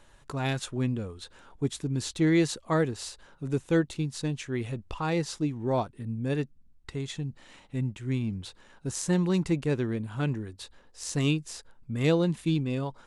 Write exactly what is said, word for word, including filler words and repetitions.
glass windows, which the mysterious artists of the thirteenth century had piously wrought in meditation and dreams, assembling together in hundreds saints, male and female,